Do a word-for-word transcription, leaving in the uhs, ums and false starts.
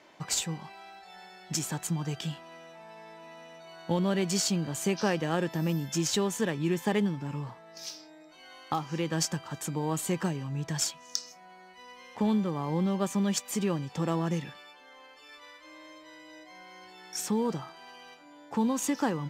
楽勝、自殺もできん。己自身が世界であるために自称すら許されぬのだろう。溢れ出した渇望は世界を満たし、今度は己がその質量にとらわれる。そうだ、この世界は